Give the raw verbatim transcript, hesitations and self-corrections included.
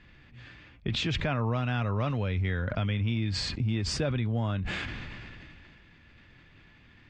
it's just kind of run out of runway here. I mean, he's he is seventy-one.